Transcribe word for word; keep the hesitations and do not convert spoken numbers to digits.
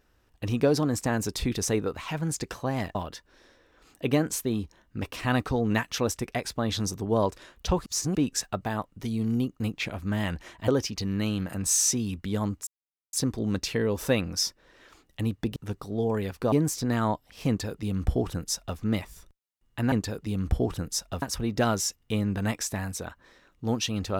And he goes on in stanza two to say that the heavens declare God. Against the mechanical, naturalistic explanations of the world, Tolkien speaks about the unique nature of man, ability to name and see beyond simple material things. And he begins the glory of God. He begins to now hint at the importance of myth. And then hint at the importance of... That's what he does in the next stanza, launching into